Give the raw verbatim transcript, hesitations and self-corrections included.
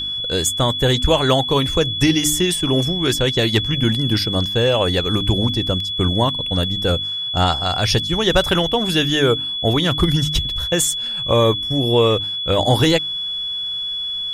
Euh, c'est un territoire, là encore une fois, délaissé selon vous. C'est vrai qu'il y a, il y a plus de lignes de chemin de fer. Il y a, l'autoroute est un petit peu loin quand on habite à, à, à Châtillon. Il y a pas très longtemps, vous aviez euh, envoyé un communiqué de presse euh, pour euh, en réaction.